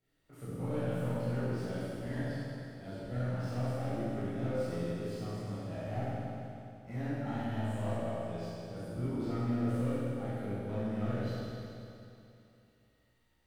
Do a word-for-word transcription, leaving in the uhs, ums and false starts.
For the boy, I felt terribly sad for the parents. As a parent myself, I'd be pretty devastated if something like that happened. And I have thought about this. If the boot was on the other foot, I could have blamed the artist.